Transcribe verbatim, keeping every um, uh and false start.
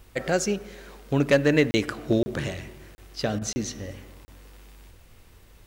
बैठा सी, हुण कहंदे ने देख होप है, चांसिस है।